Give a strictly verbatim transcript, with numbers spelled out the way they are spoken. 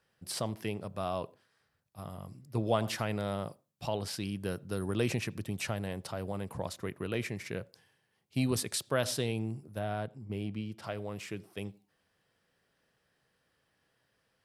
something about um, the one China policy, the, the relationship between China and Taiwan and cross-strait relationship. He was expressing that maybe Taiwan should think